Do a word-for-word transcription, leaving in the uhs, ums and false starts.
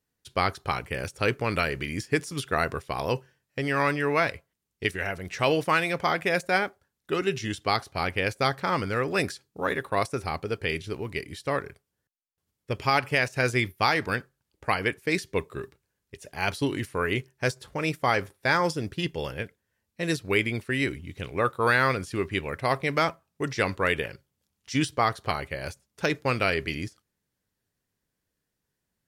Box Podcast, Type one Diabetes, hit subscribe or follow, and you're on your way. If you're having trouble finding a podcast app, go to juice box podcast dot com, and there are links right across the top of the page that will get you started. The podcast has a vibrant private Facebook group. It's absolutely free, has twenty-five thousand people in it, and is waiting for you. You can lurk around and see what people are talking about, or jump right in. Juice Box Podcast, Type one Diabetes.